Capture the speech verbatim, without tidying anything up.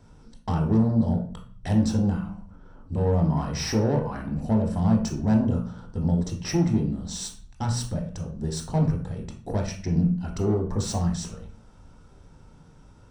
I will not enter now, nor am I sure I am qualified to render the multitudinous aspect of this complicated question at all precisely.